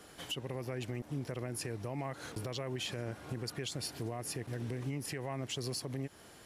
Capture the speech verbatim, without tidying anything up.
Przeprowadzaliśmy interwencje w domach. Zdarzały się niebezpieczne sytuacje, jakby inicjowane przez osoby nie